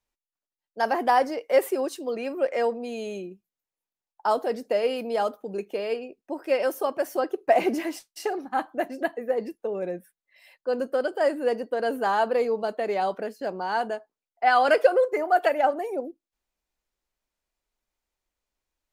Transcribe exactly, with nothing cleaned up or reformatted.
Na verdade, esse último livro eu me autoeditei e me autopubliquei, porque eu sou a pessoa que perde as chamadas das editoras. Quando todas as editoras abrem o material para chamada, é a hora que eu não tenho material nenhum.